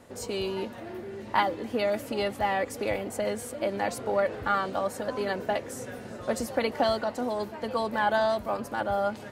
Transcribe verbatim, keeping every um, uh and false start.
to uh, hear a few of their experiences in their sport and also at the Olympics, which is pretty cool. Got to hold the gold medal, bronze medal.